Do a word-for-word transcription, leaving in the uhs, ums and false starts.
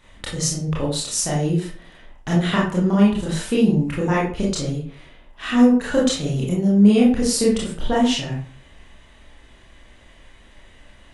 to this impulse to save, and had the mind of a fiend without pity, how could he, in the mere pursuit of pleasure,